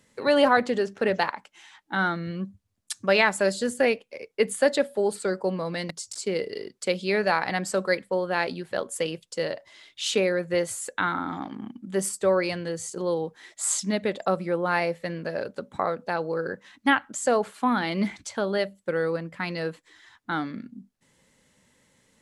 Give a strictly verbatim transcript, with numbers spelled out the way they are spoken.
really hard to just put it back. Um, but yeah, so it's just like, it's such a full circle moment to, to hear that. And I'm so grateful that you felt safe to share this, um, this story and this little snippet of your life and the, the part that were not so fun to live through and kind of, um,